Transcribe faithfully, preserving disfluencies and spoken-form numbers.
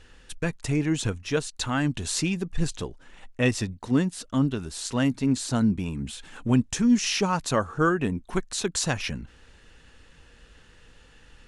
Spectators have just time to see the pistol as it glints under the slanting sunbeams, when two shots are heard in quick succession.